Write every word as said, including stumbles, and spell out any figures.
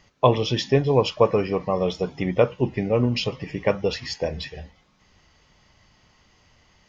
Els assistents a les quatre jornades d'activitat obtindran un certificat d'assistència.